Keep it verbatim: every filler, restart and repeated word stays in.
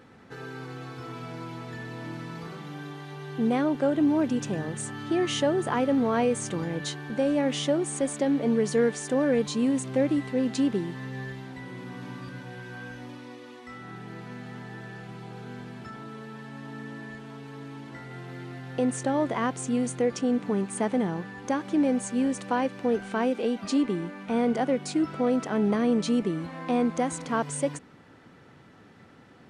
Now go to more details. Here shows item-wise storage. They are shows system and reserve storage used thirty-three gigabytes. Installed apps used thirteen point seven zero, documents used five point five eight gigabytes, and other two point nine gigabytes, and desktop six.